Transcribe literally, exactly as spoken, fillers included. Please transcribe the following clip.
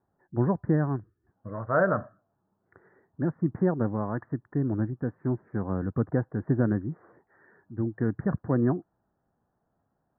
Bonjour Pierre. Bonjour Raphaël. Merci Pierre d'avoir accepté mon invitation sur euh, le podcast Sésame Avis. Donc euh, Pierre Poignant